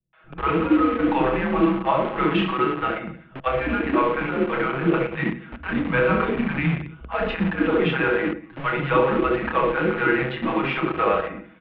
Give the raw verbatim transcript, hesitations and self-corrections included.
परंतु कॉर्नियामधून आत प्रवेश करत नाही असे जरी आपल्याला आढळले असते तरी मेलाकाइन ग्रीन हा चिंतेचा विषय आहे आणि यावर अधिक अभ्यास करण्याची आवश्यकता आहे.